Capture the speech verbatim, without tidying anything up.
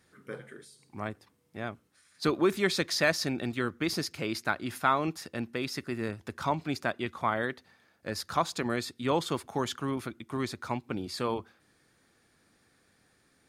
competitors. Right. Yeah. So with your success and, and your business case that you found, and basically the, the companies that you acquired as customers, you also, of course, grew grew as a company. So